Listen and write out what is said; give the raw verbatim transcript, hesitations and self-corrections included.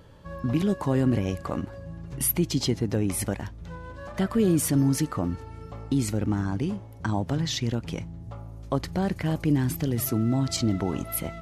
Bilo kojom rekom stići ćete do izvora. Tako je i sa muzikom. Izvor mali, a obale široke. Od par kapi nastale su moćne bujice.